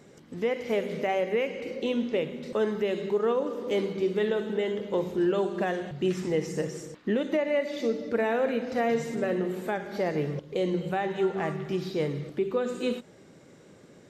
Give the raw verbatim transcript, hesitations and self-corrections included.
that have direct impact on the growth and development of local businesses. Lutherans should prioritize manufacturing and value addition, because if